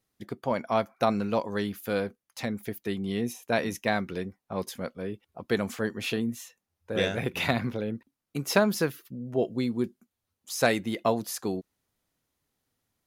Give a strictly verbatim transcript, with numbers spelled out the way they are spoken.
a good point. I've done the lottery for ten, fifteen years. That is gambling, ultimately. I've been on fruit machines. They're, yeah. they're gambling. In terms of what we would say the old school